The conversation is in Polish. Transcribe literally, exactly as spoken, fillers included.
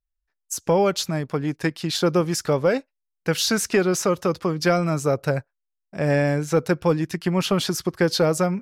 społecznej, polityki środowiskowej, te wszystkie resorty odpowiedzialne za te, za te polityki muszą się spotkać razem